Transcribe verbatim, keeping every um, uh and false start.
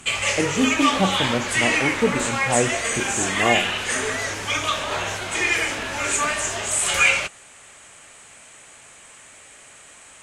Existing customers might also be enticed to pay more.